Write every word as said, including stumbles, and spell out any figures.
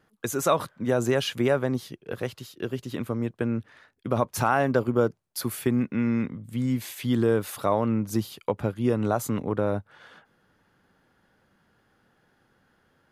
Es ist auch ja sehr schwer, wenn ich richtig, richtig informiert bin, überhaupt Zahlen darüber zu finden, wie viele Frauen sich operieren lassen oder